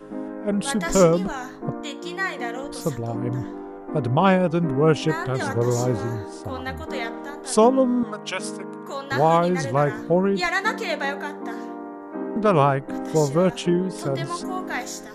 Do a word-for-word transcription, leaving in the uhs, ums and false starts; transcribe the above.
and superb, sublime, admired and worshipped as the rising sun, solemn, majestic, wise like horrid, and alike for virtue says